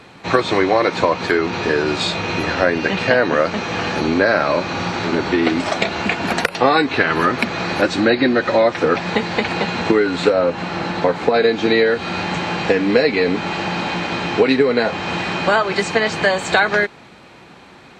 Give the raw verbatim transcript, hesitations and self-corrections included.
The person we want to talk to is behind the camera, and now going to be on camera. That's Megan MacArthur, who is uh, our flight engineer. And Megan, what are you doing now? Well, we just finished the starboard